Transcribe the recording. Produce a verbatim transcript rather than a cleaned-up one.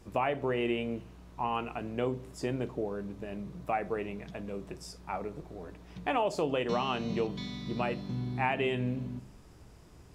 vibrating on a note that's in the chord than vibrating a note that's out of the chord. And also later on, you'll, you might add in